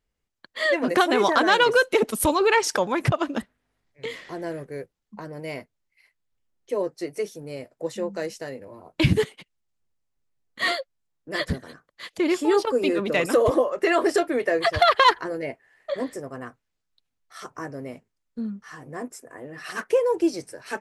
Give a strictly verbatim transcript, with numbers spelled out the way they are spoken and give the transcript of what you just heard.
でもね、わかんない。もうアナログって言うとそのぐらいしか思い浮かばない。うん、アナログ。あのね、今日ぜひね、ご紹介したいのは、なんていうのかな。テレフォンショッピングみたいな。そう、テレフォンショッピングみたいな。あのね、なんていうのかな。は、あのね、うん、はなんつうの、あれ、刷毛の技術、刷